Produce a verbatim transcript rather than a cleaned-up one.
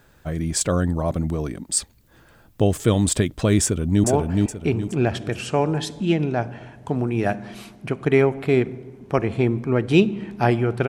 starring Robin Williams. Both films take place at a new, at a new, at a new en las personas y en la comunidad. Yo creo que, por ejemplo, allí hay otra